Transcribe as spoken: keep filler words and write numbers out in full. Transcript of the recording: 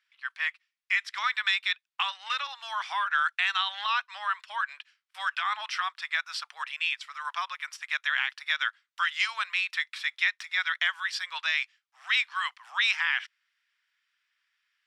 your pick, it's going to make it a little more harder and a lot more important for Donald Trump to get the support he needs, for the Republicans to get their act together, for you and me to, to get together every single day, regroup, rehash.